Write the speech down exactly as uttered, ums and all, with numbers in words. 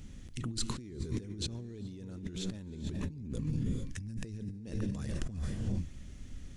It was clear that there was already an understanding between them, and that they had met by appointment.